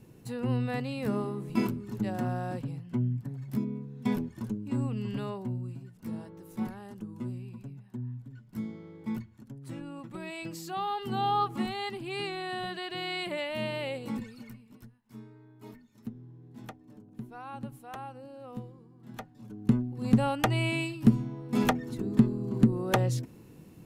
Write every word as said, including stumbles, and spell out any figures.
Too many of you dying. You know we've got to find a way to bring some love in here today. Father, Father, oh, we don't need to ask.